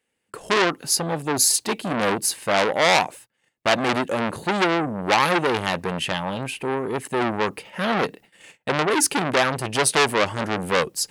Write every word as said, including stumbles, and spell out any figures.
court, some of those sticky notes fell off. That made it unclear why they had been challenged or if they were counted. And the race came down to just over one hundred votes.